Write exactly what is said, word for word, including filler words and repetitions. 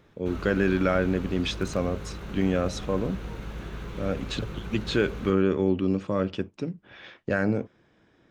O galeriler, ne bileyim işte sanat dünyası falan. Ben içine gittikçe böyle olduğunu fark ettim. Yani